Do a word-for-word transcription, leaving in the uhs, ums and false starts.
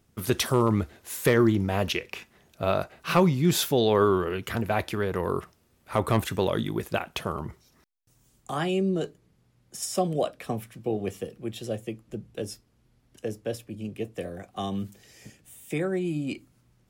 the term fairy magic. Uh, how useful or kind of accurate, or how comfortable are you with that term? I'm somewhat comfortable with it, which is, I think, the as as best we can get there. Um, fairy